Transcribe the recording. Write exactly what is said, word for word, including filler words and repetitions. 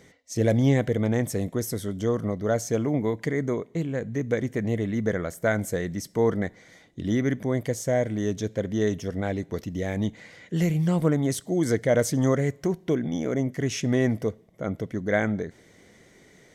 Se la mia permanenza in questo soggiorno durasse a lungo, credo ella debba ritenere libera la stanza e disporne. I libri può incassarli e gettar via i giornali quotidiani. Le rinnovo le mie scuse, cara signora, e tutto il mio rincrescimento, tanto più grande.